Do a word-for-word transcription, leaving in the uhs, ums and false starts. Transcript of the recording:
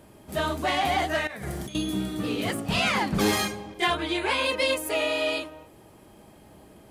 The weather is in W A B C.